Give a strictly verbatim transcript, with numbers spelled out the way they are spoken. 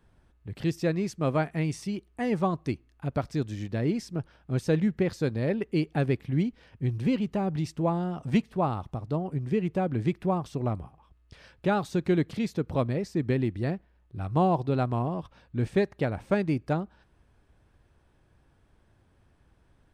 Le christianisme va ainsi inventer, à partir du judaïsme, un salut personnel et, avec lui, une véritable histoire, victoire, pardon, une véritable victoire sur la mort. Car ce que le Christ promet, c'est bel et bien la mort de la mort, le fait qu'à la fin des temps,